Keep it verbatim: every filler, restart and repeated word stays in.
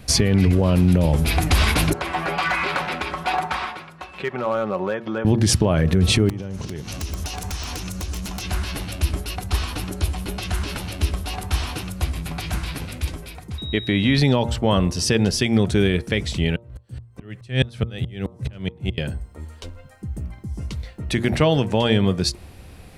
Send one knob. Keep an eye on the lead level display to ensure you don't clip. If you're using aux one to send a signal to the effects unit, the returns from that unit will come in here. To control the volume of the